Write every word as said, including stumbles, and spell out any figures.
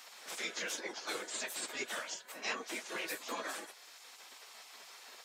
Features include six speakers, an M P three decoder,